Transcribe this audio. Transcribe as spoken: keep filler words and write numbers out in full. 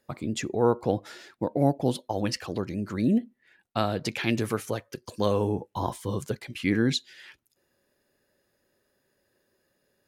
talking to Oracle, where Oracle's always colored in green uh, to kind of reflect the glow off of the computers.